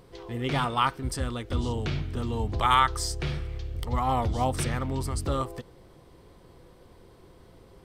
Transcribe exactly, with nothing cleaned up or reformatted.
and they got locked into like the little the little box where all Rolf's animals and stuff.